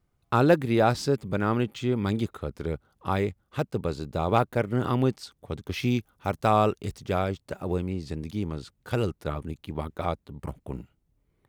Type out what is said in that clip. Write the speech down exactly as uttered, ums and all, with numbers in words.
الگ ریاست بناونٕچہِ منگہِ خٲطرٕ آیہِ ہتہٕ بزٕ دعوا کرنہٕ آمٕژ خۅدکشی، ہرتال، احتجاج تہٕ عوٲمی زِندگی منٛز خلل تراونٕکۍ واقعات برونہہ کُن۔